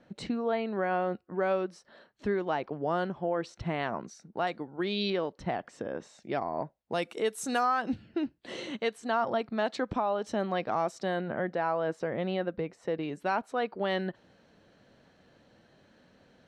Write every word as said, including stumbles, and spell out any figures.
two lane ro- roads through like one horse towns, like real Texas, y'all. Like it's not, it's not like metropolitan like Austin or Dallas or any of the big cities. That's like when